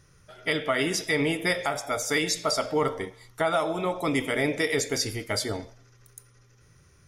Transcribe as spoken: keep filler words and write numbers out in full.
El país emite hasta seis pasaporte, cada uno con diferente especificación.